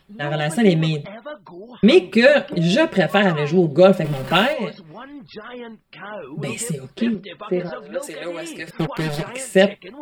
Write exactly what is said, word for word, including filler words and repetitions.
la relation est maintenue. Mais que je préfère aller jouer au golf avec mon père, ben c'est OK. C'est là, c'est là où est-ce que faut que j'accepte